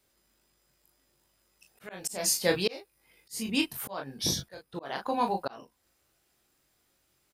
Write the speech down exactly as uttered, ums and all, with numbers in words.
Francesc Xavier Civit Fons, que actuarà com a vocal.